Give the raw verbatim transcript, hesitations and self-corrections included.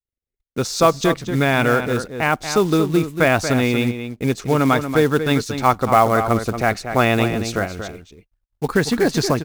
The subject matter is absolutely fascinating, and it's one of my favorite things to talk about when it comes to tax planning and strategy. Well, Chris, you guys just like